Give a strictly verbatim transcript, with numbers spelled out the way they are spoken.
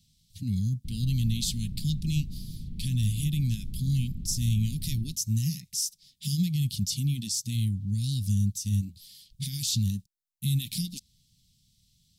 entrepreneur, building a nationwide company, kind of hitting that point, saying, okay, what's next? How am I going to continue to stay relevant and passionate and accomplish